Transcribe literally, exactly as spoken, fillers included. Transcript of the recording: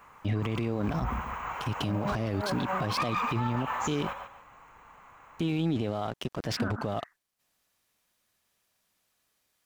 に触れるような経験を早いうちにいっぱいしたいっていうふうに思ってっていう意味では結構確か僕は